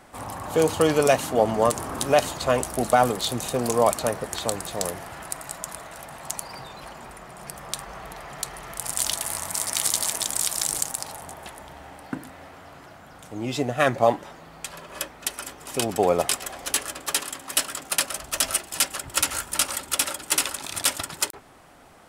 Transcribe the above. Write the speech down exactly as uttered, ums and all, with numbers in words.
Fill through the left one, one. Left tank will balance and fill the right tank at the same time. And using the hand pump, fill the boiler.